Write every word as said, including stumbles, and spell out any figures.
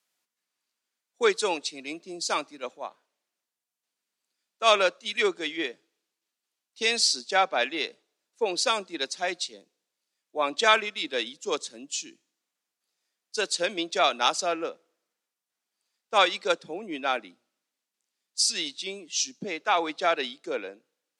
会众请聆听上帝的话。到了第六个月，天使加百列奉上帝的差遣，往加利利的一座城去，这城名叫拿撒勒，到一个童女那里，是已经许配大卫家的一个人，